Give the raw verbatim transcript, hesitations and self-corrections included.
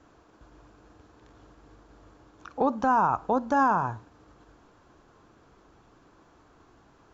о да о да